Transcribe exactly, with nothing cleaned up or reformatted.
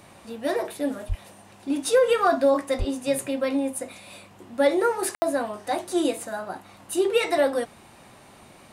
Ребенок всю ночь. Лечил его доктор из детской больницы. Больному сказал он такие слова. Тебе, дорогой,